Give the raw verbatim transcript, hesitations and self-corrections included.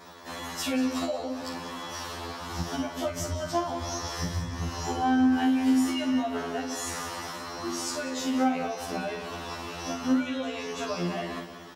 It's really cold. I'm not flexible at all. Um, and you can see I'm loving this. Switching right off now. I'm really enjoying it.